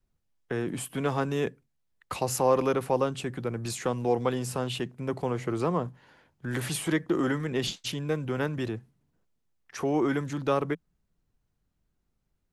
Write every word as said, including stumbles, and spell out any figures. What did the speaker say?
E, üstüne hani kas ağrıları falan çekiyordu. Hani biz şu an normal insan şeklinde konuşuyoruz ama Luffy sürekli ölümün eşiğinden dönen biri. Çoğu ölümcül darbe